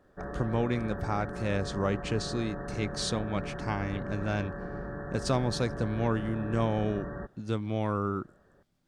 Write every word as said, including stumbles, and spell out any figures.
promoting the podcast righteously takes so much time, and then it's almost like the more you know, the more